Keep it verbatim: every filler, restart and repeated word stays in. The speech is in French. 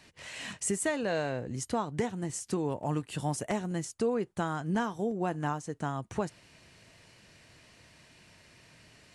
C'est celle, l'histoire d'Ernesto, en l'occurrence. Ernesto est un arowana, c'est un poisson.